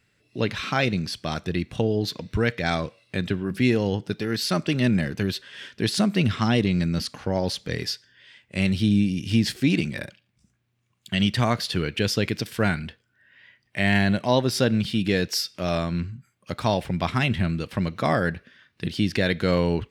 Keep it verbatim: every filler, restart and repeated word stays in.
like hiding spot that he pulls a brick out and to reveal that there is something in there. There's there's something hiding in this crawl space, and he he's feeding it, and he talks to it just like it's a friend. And all of a sudden he gets um, a call from behind him that from a guard that he's got to go